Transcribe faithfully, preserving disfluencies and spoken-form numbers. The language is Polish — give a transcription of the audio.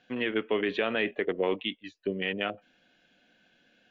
niewypowiedzianej trwogi i zdumienia.